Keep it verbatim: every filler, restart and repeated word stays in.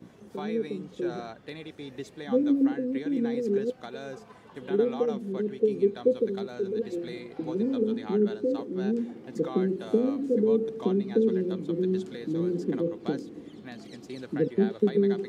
five inch uh, ten eighty p display on the front, really nice crisp colors. We've done a lot of uh, tweaking in terms of the colors and the display, both in terms of the hardware and software. It's got, uh, we worked with Corning as well in terms of the display, so it's kind of robust. And as you can see in the front, you have a five megapixel